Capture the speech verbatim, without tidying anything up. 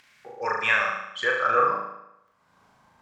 horneado, ¿cierto? Al horno.